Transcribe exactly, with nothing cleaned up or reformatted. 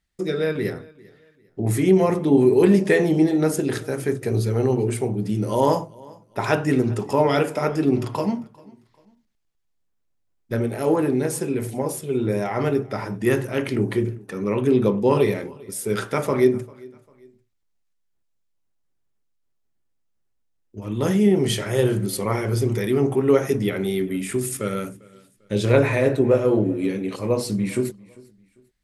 جلال يعني. وفي برضه يقول لي تاني مين الناس اللي اختفت كانوا زمان وما بقوش موجودين. اه تحدي الانتقام، عارف تحدي الانتقام؟ ده من اول الناس اللي في مصر اللي عملت تحديات اكل وكده، كان راجل جبار يعني بس اختفى جدا. والله مش عارف بصراحة، بس تقريبا كل واحد يعني بيشوف آه، اشغال حياته بقى، ويعني خلاص بيشوف